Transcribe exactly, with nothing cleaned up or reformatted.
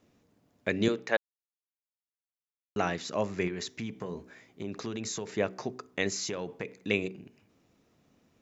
A new television lives of various people, including Sophia Cooke and Seow Peck Leng.